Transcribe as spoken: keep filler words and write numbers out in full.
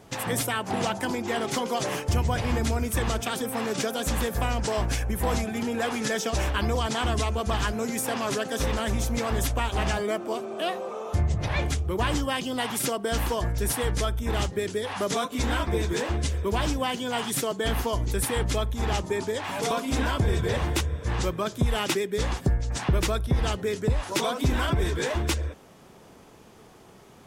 Inside blue, I come in there to conquer. Jump up in the morning, take my trash from the judge. She said, fine, bro. Before you leave me, let me let you. I know I'm not a rapper, but I know you set my record. She now hit me on the spot like a leper. Eh? But why you acting like you saw bad for? To say Bucky that baby, but Bucky now baby. But why you acting like you saw bad for? To say Bucky that baby, Bucky now baby. But Bucky that baby, but Bucky that baby, Bucky now baby.